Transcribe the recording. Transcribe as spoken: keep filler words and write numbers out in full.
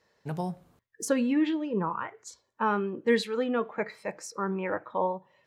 So usually not. Um, there's really no quick fix or miracle.